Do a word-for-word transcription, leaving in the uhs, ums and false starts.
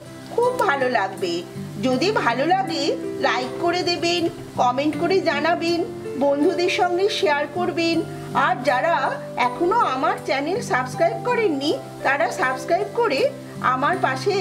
খুব ভালো লাগবে। যদি ভালো লাগে লাইক করে দেবেন, কমেন্ট করে জানাবেন, বন্ধুদের সঙ্গে শেয়ার করবেন। আর যারা এখনো আমার চ্যানেল সাবস্ক্রাইব করেননি তারা সাবস্ক্রাইব করে আমার পাশে